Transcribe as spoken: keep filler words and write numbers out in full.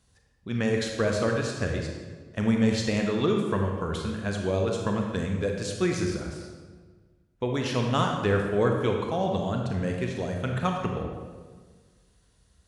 We may express our distaste, and we may stand aloof from a person as well as from a thing that displeases us. But we shall not therefore feel called on to make his life uncomfortable.